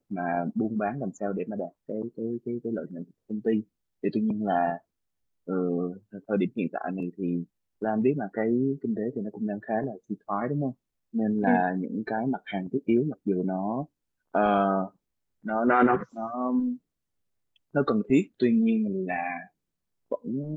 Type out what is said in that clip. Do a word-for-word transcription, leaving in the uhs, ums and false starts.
mà buôn bán làm sao để mà đạt cái cái cái cái lợi nhuận của công ty. Thì tuy nhiên là ừ, thời điểm hiện tại này thì Lan biết là cái kinh tế thì nó cũng đang khá là suy thoái đúng không, nên Ừ. là những cái mặt hàng thiết yếu mặc dù nó ờ, nó nó nó nó nó cần thiết, tuy nhiên là vẫn